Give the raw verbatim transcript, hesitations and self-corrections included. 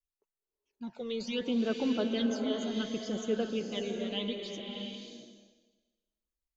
La Comissió tindrà competències en la fixació de criteris genèrics.